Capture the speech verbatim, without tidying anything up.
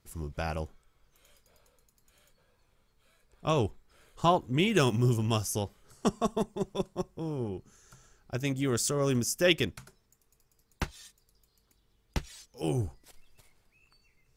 from a battle. Oh, halt me, don't move a muscle. I think you are sorely mistaken. Oh.